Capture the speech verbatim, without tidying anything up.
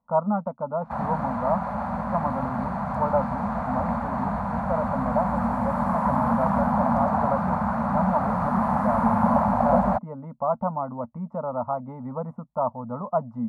ಕರ್ನಾಟಕದ ಶಿವಮೊಗ್ಗ, ಚಿಕ್ಕಮಗಳೂರು, ಕೊಡಗು, ಮೈಸೂರು, ಉತ್ತರ ಕನ್ನಡ ಮತ್ತು ದಕ್ಷಿಣ ಕನ್ನಡದ ದಟ್ಟ ಕಾಡುಗಳಲ್ಲಿ ನಮ್ಮವರು ನಡೆಸಿದ್ದಾರೆ. ತರಗತಿಯಲ್ಲಿ ಪಾಠ ಮಾಡುವ ಟೀಚರರ ಹಾಗೆ ವಿವರಿಸುತ್ತಾ ಹೋದಳು ಅಜ್ಜಿ.